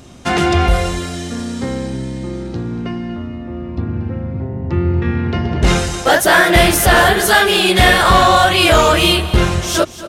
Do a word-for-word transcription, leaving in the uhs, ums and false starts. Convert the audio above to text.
وطن ای سرزمین آریایی